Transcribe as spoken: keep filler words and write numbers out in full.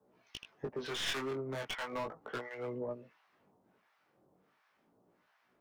It is a civil matter, not a criminal one.